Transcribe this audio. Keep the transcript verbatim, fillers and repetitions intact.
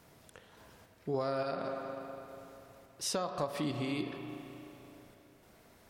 وساق فيه